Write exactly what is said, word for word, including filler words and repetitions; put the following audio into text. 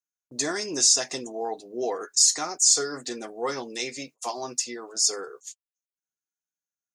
During the Second World War, Scott served in the Royal Navy Volunteer Reserve.